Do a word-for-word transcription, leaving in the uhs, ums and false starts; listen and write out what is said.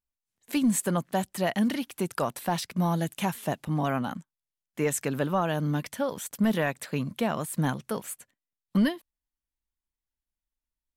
Finns det något bättre än riktigt gott färskmalet kaffe på morgonen? Det skulle väl vara en McToast med rökt skinka och smältost. Och nu